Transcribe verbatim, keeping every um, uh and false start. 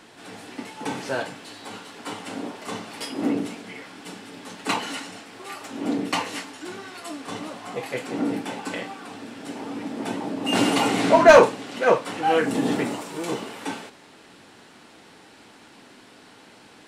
What's that? Oh no! No!